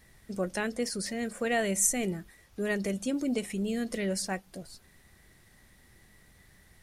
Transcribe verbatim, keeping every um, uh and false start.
importantes suceden fuera de escena, durante el tiempo indefinido entre los actos.